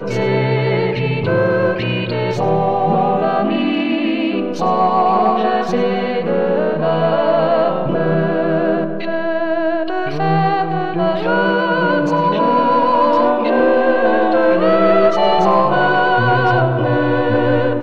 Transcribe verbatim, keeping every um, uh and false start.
Mon ami, sans cesser de m'appeler, que me faire de je comprends mieux de laisser en